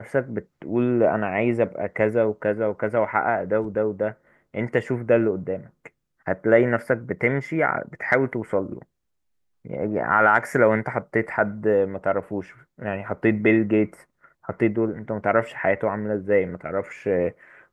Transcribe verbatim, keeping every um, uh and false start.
نفسك بتقول انا عايز ابقى كذا وكذا وكذا واحقق ده وده وده، انت شوف ده اللي قدامك، هتلاقي نفسك بتمشي ع- بتحاول توصل له. يعني على عكس لو انت حطيت حد ما تعرفوش، يعني حطيت بيل جيتس، حطيت دول انت ما تعرفش حياته عاملة ازاي، ما تعرفش